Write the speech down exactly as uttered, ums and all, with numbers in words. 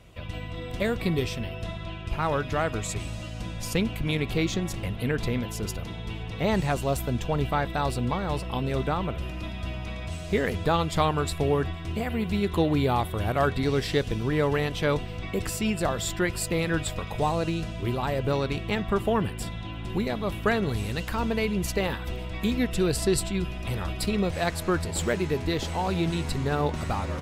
air conditioning, power driver's seat, sync communications and entertainment system, and has less than twenty-five thousand miles on the odometer. Here at Don Chalmers Ford, every vehicle we offer at our dealership in Rio Rancho exceeds our strict standards for quality, reliability, and performance. We have a friendly and accommodating staff, eager to assist you, and our team of experts is ready to dish all you need to know about our